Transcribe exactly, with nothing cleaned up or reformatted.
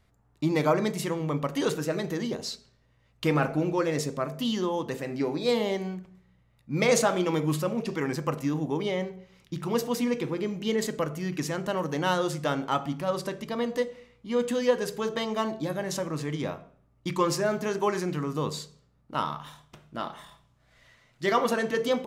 Innegablemente hicieron un buen partido, especialmente Díaz, que marcó un gol en ese partido, defendió bien. Mesa a mí no me gusta mucho, pero en ese partido jugó bien. ¿Y cómo es posible que jueguen bien ese partido y que sean tan ordenados y tan aplicados tácticamente y ocho días después vengan y hagan esa grosería y concedan tres goles entre los dos? Nah, nah. Llegamos al entretiempo.